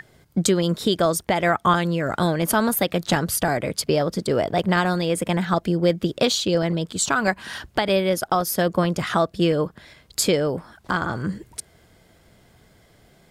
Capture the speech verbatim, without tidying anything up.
doing Kegels better on your own. It's almost like a jump starter to be able to do it. Like, not only is it going to help you with the issue and make you stronger, but it is also going to help you to um,